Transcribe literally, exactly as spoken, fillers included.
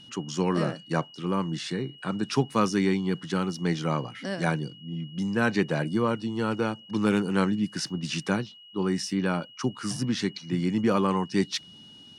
çok zorla evet. yaptırılan bir şey. Hem de çok fazla yayın yapacağınız mecra var. Evet. Yani binlerce dergi var dünyada. Bunların önemli bir kısmı dijital. Dolayısıyla çok hızlı bir şekilde yeni bir alan ortaya çıkıyor.